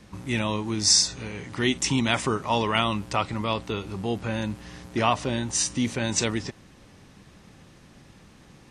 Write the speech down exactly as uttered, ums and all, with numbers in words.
You know, it was a great team effort all around, talking about the, the bullpen, the offense, defense, everything.